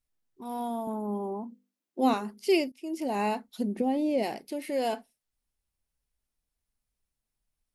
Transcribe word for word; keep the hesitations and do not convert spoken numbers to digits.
哦，哇，这个听起来很专业，就是